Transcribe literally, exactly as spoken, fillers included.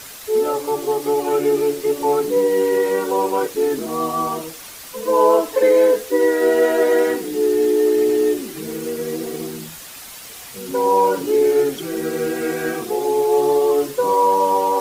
Яко позволились помиловать нас воскресеньем, но не живут.